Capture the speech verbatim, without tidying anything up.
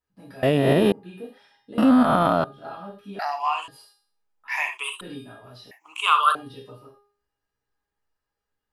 गायब हो गई वो, ठीक है? लेकिन अ, राहत की आवाज़ है, बेहतरीन आवाज़ है, उनकी आवाज़ मुझे पसंद